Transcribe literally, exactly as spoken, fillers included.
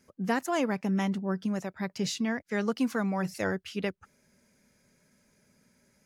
That's why I recommend working with a practitioner if you're looking for a more therapeutic